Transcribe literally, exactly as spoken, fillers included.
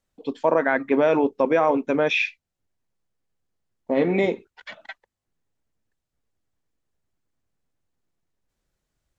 وتتفرج على الجبال والطبيعة وانت ماشي. فاهمني؟